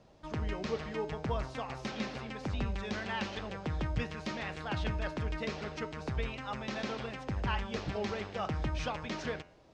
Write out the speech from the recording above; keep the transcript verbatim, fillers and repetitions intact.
Real review of a buzzsaw, C N C Machines International. Businessman slash investor, take a trip to Spain, I'm in Netherlands, at Horeca, shopping trip.